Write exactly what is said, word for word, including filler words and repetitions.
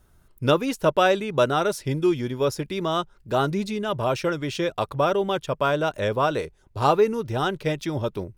નવી સ્થપાયેલી બનારસ હિંદુ યુનિવર્સિટીમાં ગાંધીજીના ભાષણ વિશે અખબારોમાં છપાયેલા અહેવાલે ભાવેનું ધ્યાન ખેંચ્યું હતું.